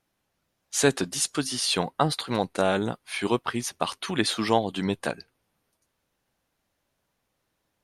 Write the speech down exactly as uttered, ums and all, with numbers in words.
Cette disposition instrumentale fut reprise par tous les sous-genres du metal.